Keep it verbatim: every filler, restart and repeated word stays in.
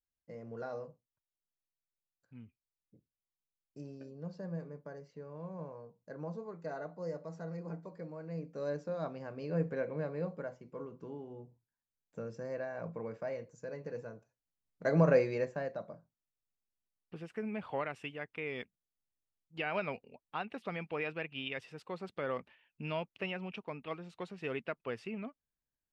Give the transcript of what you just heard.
emulado. Mm. Y no sé, me, me pareció hermoso porque ahora podía pasarme igual Pokémon y todo eso a mis amigos y pelear con mis amigos, pero así por Bluetooth. Entonces era, o por Wi-Fi, entonces era interesante. Era como revivir esa etapa. Pues es que es mejor así, ya que ya, bueno, antes también podías ver guías y esas cosas, pero no tenías mucho control de esas cosas y ahorita pues sí, ¿no?